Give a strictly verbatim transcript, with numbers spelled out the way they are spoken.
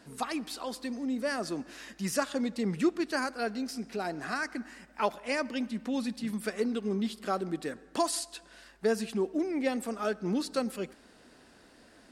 Vibes aus dem Universum. Die Sache mit dem Jupiter hat allerdings einen kleinen Haken. Auch er bringt die positiven Veränderungen nicht gerade mit der Post. Wer sich nur ungern von alten Mustern fragt,